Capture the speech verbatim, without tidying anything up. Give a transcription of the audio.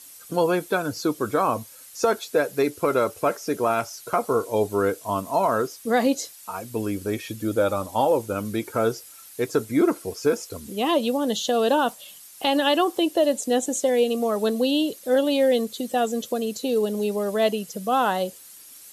Well, they've done a super job, such that they put a plexiglass cover over it on ours. Right. I believe they should do that on all of them because it's a beautiful system. Yeah, you want to show it off. And I don't think that it's necessary anymore. When we, earlier in two thousand twenty-two, when we were ready to buy,